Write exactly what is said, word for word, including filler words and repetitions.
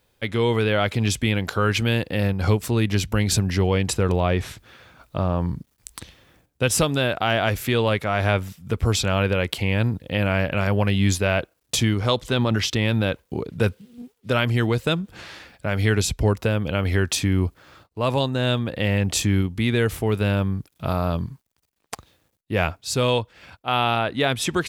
I go over there, I can just be an encouragement and hopefully just bring some joy into their life. Um, that's something that I, I feel like I have the personality that I can, and I and I want to use that to help them understand that that that I'm here with them, and I'm here to support them, and I'm here to love on them and to be there for them. Um, yeah. So, uh, yeah, I'm super excited